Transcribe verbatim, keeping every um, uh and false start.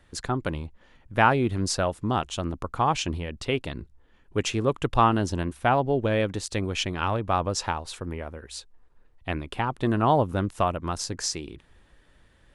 His company valued himself much on the precaution he had taken, which he looked upon as an infallible way of distinguishing Ali Baba's house from the others, and the captain and all of them thought it must succeed.